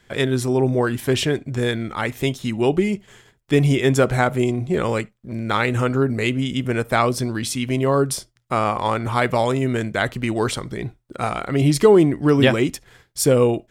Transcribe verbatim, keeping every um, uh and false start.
and is a little more efficient than I think he will be, then he ends up having, you know, like nine hundred, maybe even a thousand receiving yards uh, on high volume, and that could be worth something. Uh, I mean, he's going really yeah. late, so